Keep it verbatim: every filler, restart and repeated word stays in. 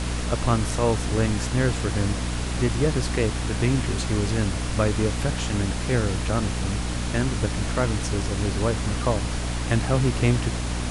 upon Saul's laying snares for him, did yet escape the dangers he was in by the affection and care of Jonathan, and the contrivances of his wife Michal, and how he came to